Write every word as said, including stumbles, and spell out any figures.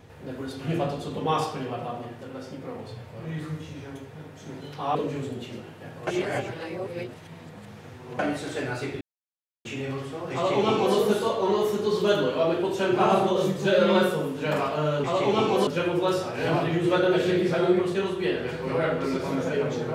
Nebude splňovat to, co to má splňovat, hlavně ten lesní provoz. A to už zničíme. Něco se nasypí, nebo co? Ale ona, ono, se to, ono se to zvedlo, jo? A my potřebujeme leso z dřeva. Ale ona ono dřevo z lesa, že? A když už zvedneme, všechny se prostě rozbijeme.